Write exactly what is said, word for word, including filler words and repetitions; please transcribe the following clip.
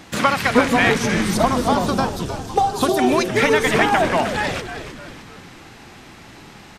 素晴らしかったですね。このファーストタッチ、そしてもう一回中に入ったこと。